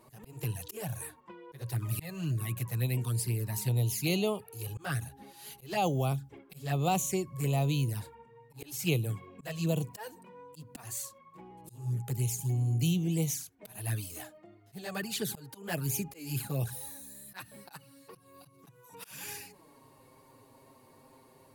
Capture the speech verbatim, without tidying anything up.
en la tierra. Pero también hay que tener en consideración el cielo y el mar. El agua es la base de la vida y el cielo da libertad y paz, imprescindibles para la vida. El amarillo soltó una risita y dijo...